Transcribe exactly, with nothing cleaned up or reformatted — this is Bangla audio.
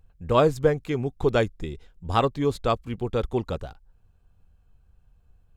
ডয়েশ ব্যাংকে মুখ্য দায়িত্বে, ভারতীয় স্টাফ রিপোর্টার কলকাতা